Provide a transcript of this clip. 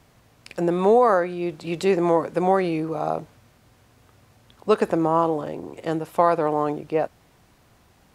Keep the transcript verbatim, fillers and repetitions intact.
And the more you you do, the more the more you uh, look at the modeling, and the farther along you get.